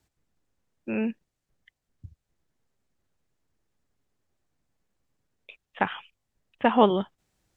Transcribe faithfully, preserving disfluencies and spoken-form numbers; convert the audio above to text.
مم. صح. صح والله.